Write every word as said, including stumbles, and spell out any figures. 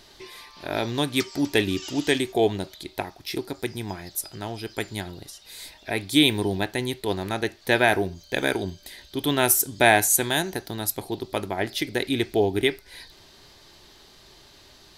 Многие путали, путали комнатки. Так, училка поднимается. Она уже поднялась. Game room, это не то. Нам надо ти ви room. ти ви room. Тут у нас basement. Это у нас, походу, подвальчик, да, или погреб.